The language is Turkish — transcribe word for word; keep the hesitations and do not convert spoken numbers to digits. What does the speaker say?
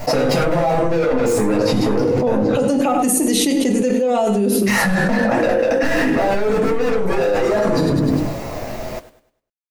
Kendi halinde olmasınlar çiçeği. O kadın kahrisi dişi, kedi de bile var diyorsun. Yani öyle demiyorum.